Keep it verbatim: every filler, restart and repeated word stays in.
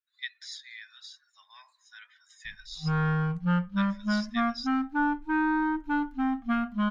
Yeṭṭes yid-s, dɣa terfed tides. Terfed s tides.